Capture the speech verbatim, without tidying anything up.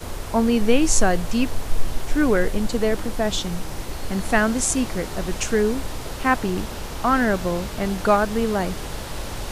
only they saw deep truer into their profession, and found the secret of a true, happy, honorable, and godly life.